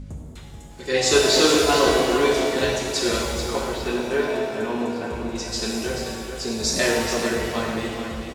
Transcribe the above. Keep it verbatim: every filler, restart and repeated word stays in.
Okay, so the solar panel on the roof is connected to a, to a copper cylinder, a normal kind of easy cylinder. It's in this air inside the refinery.